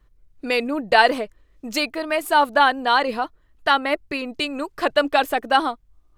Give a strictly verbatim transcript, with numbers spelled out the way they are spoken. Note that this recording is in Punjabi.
ਮੈਨੂੰ ਡਰ ਹੈ ਜੇਕਰ ਮੈਂ ਸਾਵਧਾਨ ਨਾ ਰਿਹਾ ਤਾਂ ਮੈਂ ਪੇਂਟਿੰਗ ਨੂੰ ਖ਼ਤਮ ਕਰ ਸਕਦਾ ਹਾਂ।